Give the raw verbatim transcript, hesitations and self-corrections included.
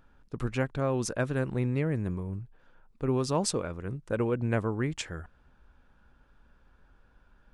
The projectile was evidently nearing the moon, but it was also evident that it would never reach her.